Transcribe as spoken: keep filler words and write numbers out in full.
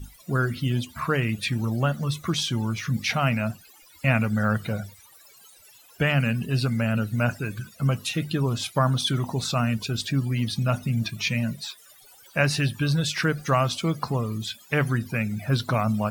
where he is prey to relentless pursuers from China and America. Bannon is a man of method, a meticulous pharmaceutical scientist who leaves nothing to chance. As his business trip draws to a close, everything has gone like